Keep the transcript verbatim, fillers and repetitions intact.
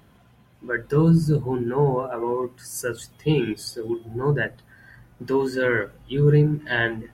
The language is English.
But those who know about such things would know that those are Urim and